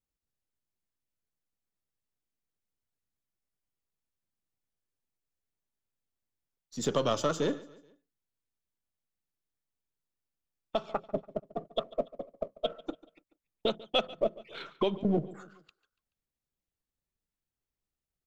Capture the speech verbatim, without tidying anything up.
Si c'est pas Barça, c'est? Comme tout le monde.